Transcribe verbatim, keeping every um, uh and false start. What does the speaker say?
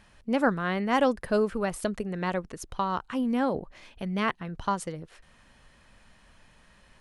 Never mind, that old cove who has something the matter with his paw, I know, and that I'm positive.